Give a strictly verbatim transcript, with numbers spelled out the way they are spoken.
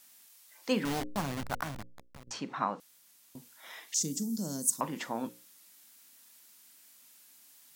例如放了个暗气泡，水中的草履虫